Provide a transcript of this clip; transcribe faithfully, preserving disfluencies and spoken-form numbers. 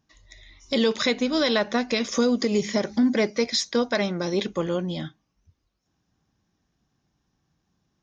El objetivo del ataque fue utilizar un pretexto para invadir Polonia.